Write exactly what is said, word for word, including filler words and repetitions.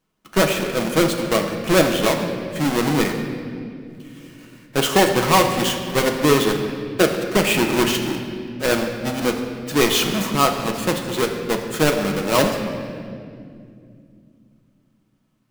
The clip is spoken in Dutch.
Het kastje en de vensterbanken klem zat, viel er mee. Hij schoof de houtjes waarop deze op het kastje rustte en die hij met twee schroefhaken had vastgezet wat ver naar de rand,